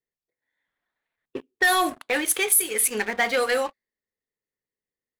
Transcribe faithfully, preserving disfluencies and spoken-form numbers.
Então, eu esqueci, assim, na verdade eu, eu